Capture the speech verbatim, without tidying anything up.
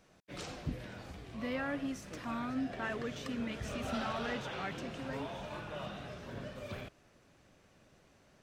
They are his tongue by which he makes his knowledge articulate.